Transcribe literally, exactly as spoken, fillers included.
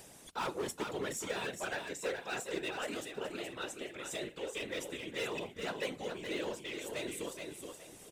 Hago este comercial para que sepas que de varios problemas que presento en este video ya tengo videos extensos.